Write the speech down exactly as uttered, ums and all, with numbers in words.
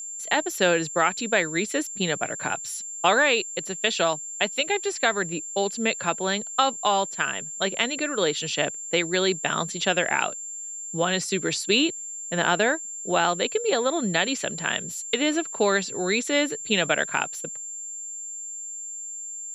This episode is brought to you by Reese's Peanut Butter Cups. All right, it's official. I think I've discovered the ultimate coupling of all time. Like any good relationship, they really balance each other out. One is super sweet, and the other, well, they can be a little nutty sometimes. It is, of course, Reese's Peanut Butter Cups. The